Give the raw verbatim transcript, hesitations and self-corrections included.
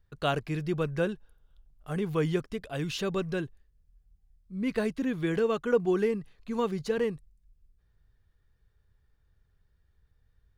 कारकिर्दीबद्दल आणि वैयक्तिक आयुष्याबद्दल मी काहीतरी वेडंवाकडं बोलेन किंवा विचारेन.